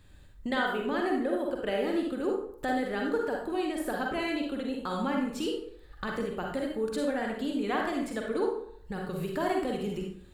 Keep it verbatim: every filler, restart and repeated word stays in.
నా విమానంలో ఒక ప్రయాణికుడు తన రంగు తక్కువైన సహప్రయాణికుడిని అవమానించి, అతని పక్కన కూర్చోవడానికి నిరాకరించినప్పుడు నాకు వికారం కలిగింది.